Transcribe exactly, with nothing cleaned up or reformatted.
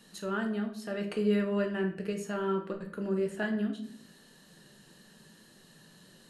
ocho años. Sabes que llevo en la empresa pues como diez años.